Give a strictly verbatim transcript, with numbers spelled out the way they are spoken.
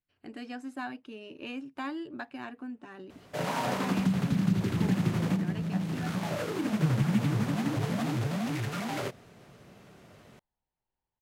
Entonces ya usted sabe que el tal va a quedar con tal. Y va a pasar esto y cumple. Ahora hay que activar.